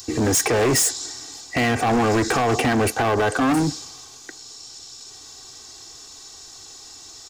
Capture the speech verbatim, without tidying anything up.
in this case. And if I want to recall the camera's power back on,